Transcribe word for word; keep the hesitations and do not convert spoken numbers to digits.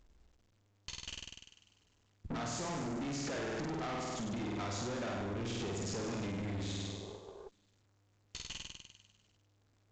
Na sun will be sky throughout today as weather will reach thirty-seven degrees.